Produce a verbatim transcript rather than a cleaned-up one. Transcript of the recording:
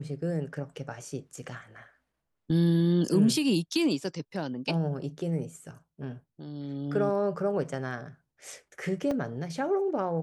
음식은 그렇게 맛이 있지가 않아. 음, 응, 음식이 있기는 있어, 대표하는 게? 어, 있기는 있어. 응. 음, 그런, 그런 거 있잖아. 그게 맞나? 샤오롱바오가